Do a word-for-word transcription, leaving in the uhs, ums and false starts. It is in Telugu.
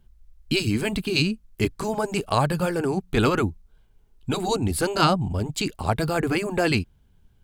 ఈ ఈవెంట్కి ఎక్కువ మంది ఆటగాళ్లను పిలవరు. నువ్వు నిజంగా మంచి ఆటగాడివై ఉండాలి!